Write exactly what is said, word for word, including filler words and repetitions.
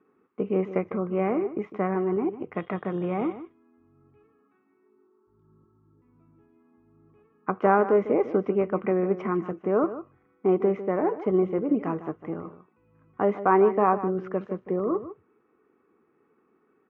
देखिए सेट हो गया है। इस तरह मैंने इकट्ठा कर लिया है। आप चाहो तो इसे सूती के कपड़े में भी छान सकते हो, नहीं तो इस तरह छलनी से भी निकाल सकते हो। और इस पानी का आप यूज़ कर सकते हो